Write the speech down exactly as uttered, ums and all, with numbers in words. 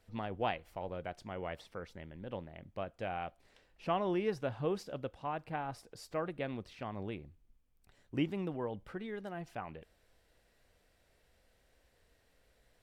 my wife, although that's my wife's first name and middle name. But uh, Shauna Lee is the host of the podcast Start Again with Shauna Lee, leaving the world prettier than I found it.